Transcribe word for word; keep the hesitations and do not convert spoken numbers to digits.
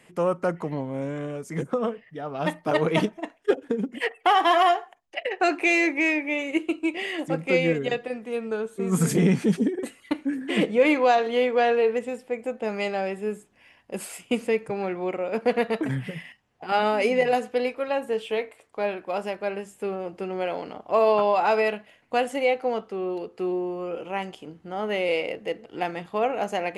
Todo está como, eh, así como, ya basta, güey. Ok, ok, ok. Ok, Siento que ya te entiendo. Sí, sí, sí. sí. Yo igual, yo igual, en ese aspecto también a veces sí soy como el burro. Ah, y de las películas de Shrek, ¿cuál, o sea, cuál es tu, tu número uno? O, a ver, ¿cuál sería como tu, tu ranking, ¿no? De, de la mejor, o sea, la